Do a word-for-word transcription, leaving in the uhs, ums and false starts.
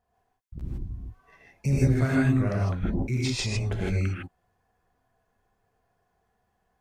In the fine ground, each chained babe